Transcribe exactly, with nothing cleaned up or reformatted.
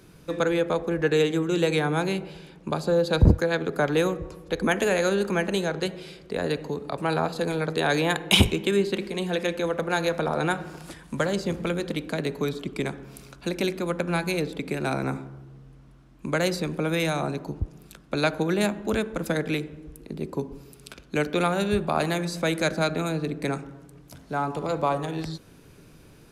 ਉੱਪਰ ਵੀ ਆਪਾਂ ਪੂਰੀ ਡਿਟੇਲ ਜੀ ਵੀਡੀਓ ਲੈ ਕੇ ਆਵਾਂਗੇ। बस सबसक्राइब कर लियो तो कमेंट करेगा, कमेंट नहीं करते। तो आ देखो अपना लास्ट सेकंड लड़ते आ गए हैं। ये भी इस तरीके नहीं हल्के हल्के वट बना के आप ला देना, बड़ा ही सिंपल वे तरीका है। देखो इस तरीके ना हल्के हल्के वट बना के इस तरीके ला देना, बड़ा ही सिंपल वे। आ देखो पल्ला खोल लिया पूरे परफेक्टली। देखो लड़ तो लाने बाजना भी सफाई कर सकते हो इस तरीके लाने तो बाद बाजना भी